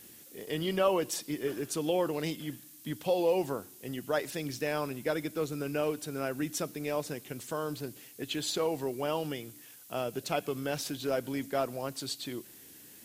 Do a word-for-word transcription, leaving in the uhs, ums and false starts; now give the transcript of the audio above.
And you know it's it's the Lord when he you, you pull over and you write things down and you got to get those in the notes, and then I read something else and it confirms, and it's just so overwhelming, uh, the type of message that I believe God wants us to